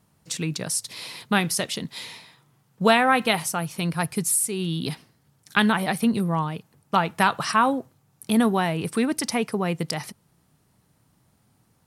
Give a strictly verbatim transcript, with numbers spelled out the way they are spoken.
literally just my own perception. Where I guess I think I could see, and I, I think you're right, like that, how, in a way, if we were to take away the death,